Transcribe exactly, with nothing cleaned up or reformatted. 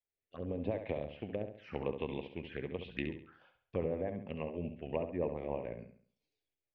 El menjar que ha sobrat, sobretot les conserves, diu, pararem en algun poblat i el regalarem.